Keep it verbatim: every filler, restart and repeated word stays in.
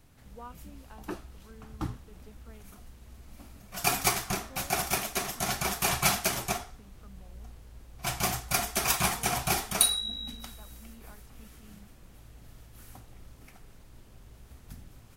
walking us through the different from mold. That we are taking